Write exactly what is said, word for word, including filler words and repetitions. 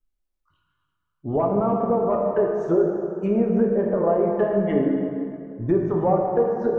One of the vertex is at right angle. This vertex